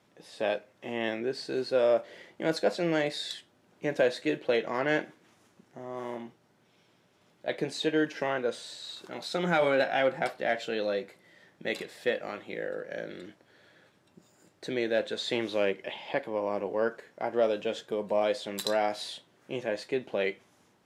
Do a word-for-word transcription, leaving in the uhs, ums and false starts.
set, and this is uh you know, it's got some nice anti-skid plate on it. Um, I considered trying to you know, somehow I would have to actually like make it fit on here, and to me that just seems like a heck of a lot of work. I'd rather just go buy some brass anti-skid plate